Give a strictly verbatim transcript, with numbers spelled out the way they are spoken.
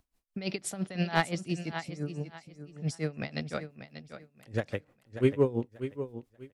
make it something that is easy to consume and enjoy. Exactly. We will. We will. We